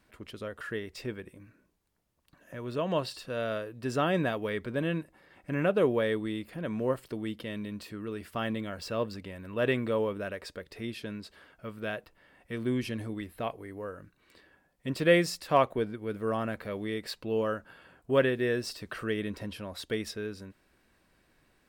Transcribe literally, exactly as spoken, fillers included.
which is our creativity. It was almost uh, designed that way, but then in, in another way, we kind of morphed the weekend into really finding ourselves again and letting go of that expectations, of that illusion who we thought we were. In today's talk with, with Veronica, we explore what it is to create intentional spaces and